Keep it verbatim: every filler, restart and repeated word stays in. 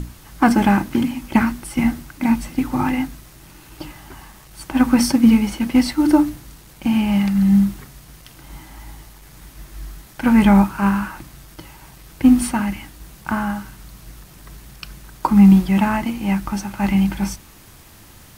adorabili, grazie, grazie di cuore. Spero questo video vi sia piaciuto e proverò a pensare a come migliorare e a cosa fare nei prossimi